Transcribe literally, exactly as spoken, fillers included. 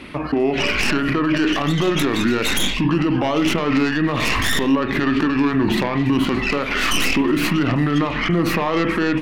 तो शेल्टर के अंदर कर दिया है, क्योंकि जब बारिश आ जाएगी ना तो अल्लाह खैर कर कोई नुकसान भी हो सकता है। तो इसलिए हमने ना अपने सारे पेड़